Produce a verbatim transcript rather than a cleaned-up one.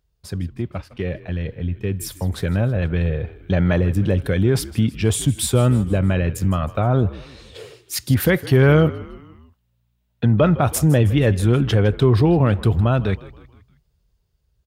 responsabilité parce qu'elle elle était dysfonctionnelle, elle avait la maladie de l'alcoolisme, puis je soupçonne de la maladie mentale. Ce qui fait que une bonne partie de ma vie adulte, j'avais toujours un tourment de